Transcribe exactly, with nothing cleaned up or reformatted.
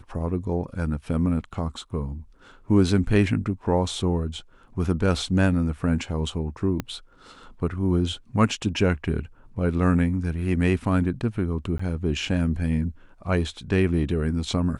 the prodigal and effeminate coxcomb, who is impatient to cross swords with the best men in the French household troops, but who is much dejected by learning that he may find it difficult to have his champagne iced daily during the summer.